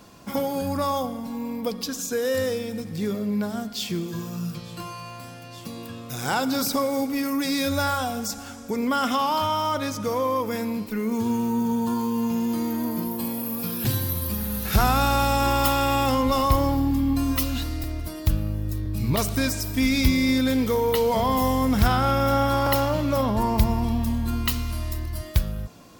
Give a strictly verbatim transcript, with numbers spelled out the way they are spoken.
Hold on, but you say that you're not sure. I just hope you realize what my heart is going through. How long must this feeling go on? How long